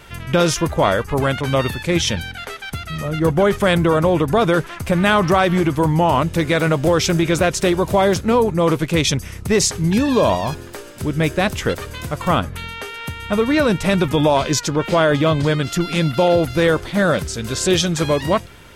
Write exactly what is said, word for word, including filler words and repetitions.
does require parental notification. Your boyfriend or an older brother can now drive you to Vermont to get an abortion because that state requires no notification. This new law would make that trip a crime. Now, the real intent of the law is to require young women to involve their parents in decisions about what